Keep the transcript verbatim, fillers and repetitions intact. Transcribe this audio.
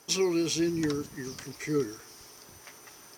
puzzle is in your, your computer.